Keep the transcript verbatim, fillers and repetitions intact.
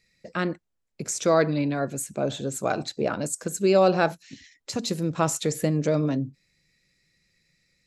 and extraordinarily nervous about it as well, to be honest, because we all have a touch of imposter syndrome, and